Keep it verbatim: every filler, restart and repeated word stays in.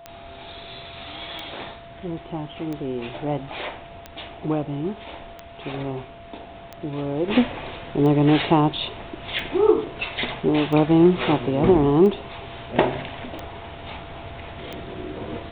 And attaching the red webbing to the wood, and they're going to attach the webbing at the other end.